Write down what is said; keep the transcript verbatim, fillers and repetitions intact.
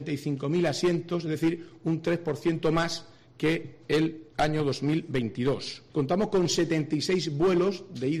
y cinco mil asientos, es decir, un tres por ciento más que el año dos mil veintidós. Contamos con setenta y seis vuelos de ida